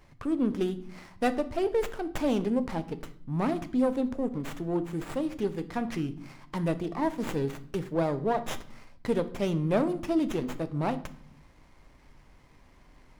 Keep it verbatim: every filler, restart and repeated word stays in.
prudently that the papers contained in the packet might be of importance towards the safety of the country, and that the officers, if well watched, could obtain no intelligence that might